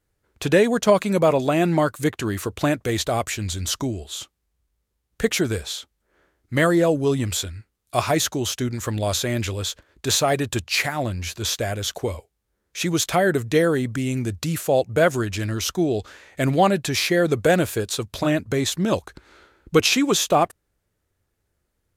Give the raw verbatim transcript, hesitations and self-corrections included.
Today we're talking about a landmark victory for plant-based options in schools. Picture this. Marielle Williamson, a high school student from Los Angeles, decided to challenge the status quo. She was tired of dairy being the default beverage in her school and wanted to share the benefits of plant-based milk. But she was stopped